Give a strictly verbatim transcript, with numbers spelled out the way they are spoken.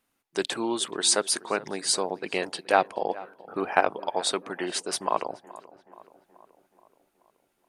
The tools were subsequently sold again to Dapol, who have also produced this model.